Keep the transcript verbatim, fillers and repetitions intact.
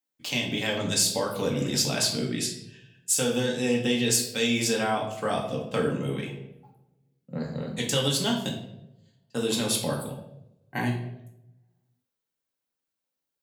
can't be having this sparkling in these last movies. So they, they just phase it out throughout the third movie. Mm-hmm. Until there's nothing. Until there's no sparkle. Right?